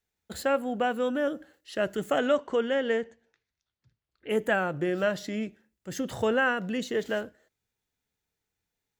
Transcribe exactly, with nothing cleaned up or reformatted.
עכשיו הוא בא ואומר שהטרפה לא כוללת את הבהמה שהיא פשוט חולה בלי שיש לה